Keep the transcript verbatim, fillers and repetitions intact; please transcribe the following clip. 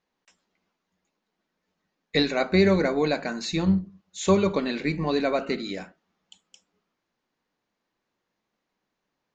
El rapero grabó la canción solo con el ritmo de la batería.